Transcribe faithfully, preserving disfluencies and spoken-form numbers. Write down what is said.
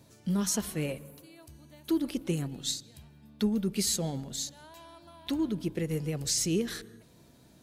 Nossa fé, tudo que temos, tudo que somos, tudo que pretendemos ser,